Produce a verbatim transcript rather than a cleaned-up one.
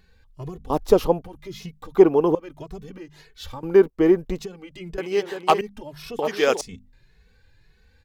আমার বাচ্চা সম্পর্কে শিক্ষকের মনোভাবের কথা ভেবে সামনের প্যারেন্ট টিচার মিটিংটা নিয়ে আমি একটু অস্বস্তিতে আছি।